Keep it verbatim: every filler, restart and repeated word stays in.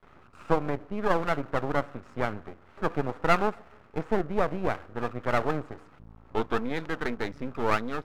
sometido a una dictadura asfixiante. Lo que mostramos es el día a día de los nicaragüenses. Otoniel, de treinta y cinco años,